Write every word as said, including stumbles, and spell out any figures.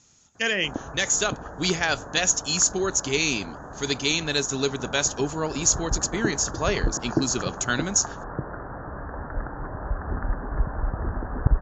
Kidding. Next up, we have Best Esports Game, for the game that has delivered the best overall esports experience to players, inclusive of tournaments,